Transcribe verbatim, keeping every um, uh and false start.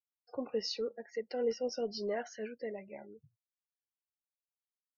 compression acceptant l'essence ordinaire s'ajoute à la gamme.